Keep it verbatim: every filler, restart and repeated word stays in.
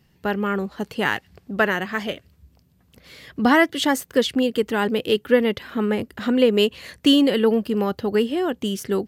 परमाणु हथियार बना रहा है। भारत प्रशासित कश्मीर के त्राल में एक ग्रेनेड हमले में तीन लोगों की मौत हो गई है और तीस लोग